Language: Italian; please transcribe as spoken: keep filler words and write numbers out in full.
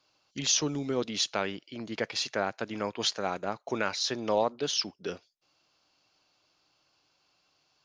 Il suo numero dispari indica che si tratta di un'autostrada con asse nord-sud.